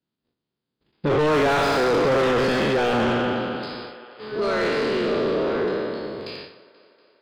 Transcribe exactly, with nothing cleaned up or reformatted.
The Holy Gospel according to Saint John. Glory to you, Lord.